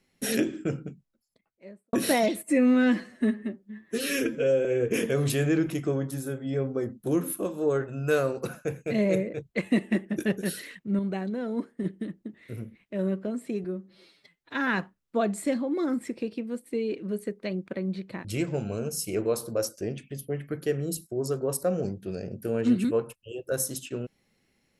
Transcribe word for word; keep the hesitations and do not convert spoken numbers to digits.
Eu sou péssima. É, é um gênero que, como diz a minha mãe, por favor, não. É. Não dá, não. Eu não consigo. Ah, pode ser romance. O que que você você tem para indicar? De romance, eu gosto bastante, principalmente porque a minha esposa gosta muito, né? Então a gente Uhum. volta e meia tá assistindo.